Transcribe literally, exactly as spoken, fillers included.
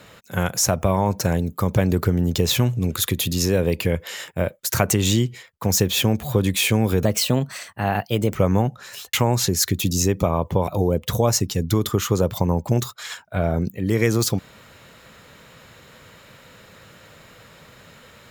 euh, s'apparente à une campagne de communication. Donc, ce que tu disais avec euh, euh, stratégie, conception, production, rédaction euh, et déploiement. Chance, et ce que tu disais par rapport au Web trois, c'est qu'il y a d'autres choses à prendre en compte. Euh, les réseaux sont